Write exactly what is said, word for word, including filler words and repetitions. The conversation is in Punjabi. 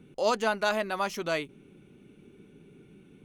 ਉਹ ਜਾਂਦਾ ਹੈ ਨਵਾਂ ਸ਼ੁਦਾਈ